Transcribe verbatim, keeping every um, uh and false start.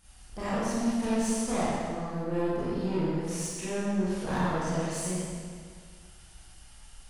That was my first step along the road that you, strewn with flowers, ever since.